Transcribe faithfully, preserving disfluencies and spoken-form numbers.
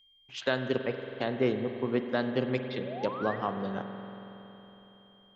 güçlendirmek, kendi elini kuvvetlendirmek için yapılan hamleler.